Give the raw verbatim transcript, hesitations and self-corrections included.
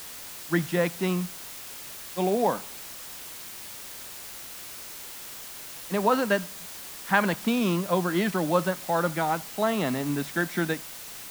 rejecting the Lord. And it wasn't that having a king over Israel wasn't part of God's plan. In the scripture that